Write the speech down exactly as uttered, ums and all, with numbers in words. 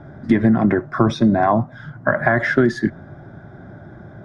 given under personnel are actually